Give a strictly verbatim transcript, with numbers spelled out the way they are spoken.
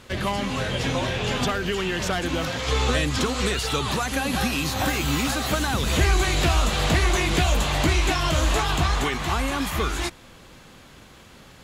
Calm. It's hard to do when you're excited, though. And don't miss the Black Eyed Peas' big music finale. Here we go, here we go, we gotta rock. When I Am First.